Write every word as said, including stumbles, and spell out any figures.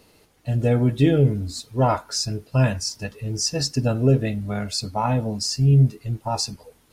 And there were dunes, rocks, and plants that insisted on living where survival seemed impossible.